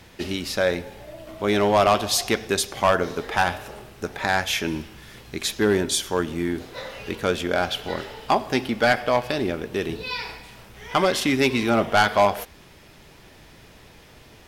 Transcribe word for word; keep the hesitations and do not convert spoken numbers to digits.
Did he say, well, you know what, I'll just skip this part of the path, the passion experience for you because you asked for it? I don't think he backed off any of it, did he? How much do you think he's going to back off